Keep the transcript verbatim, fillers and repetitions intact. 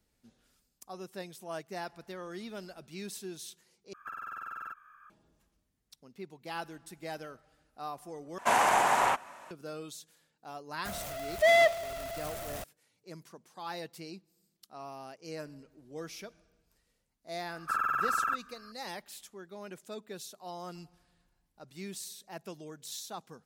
other things like that. But there are even abuses in when people gathered together uh, for a work of those uh, last week, where we dealt with impropriety uh, in worship. And this week and next, we're going to focus on abuse at the Lord's Supper.